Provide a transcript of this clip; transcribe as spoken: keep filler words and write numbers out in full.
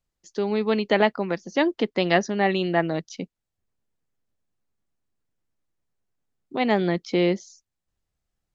Estuvo muy bonita la conversación. Que tengas una linda noche. Buenas noches.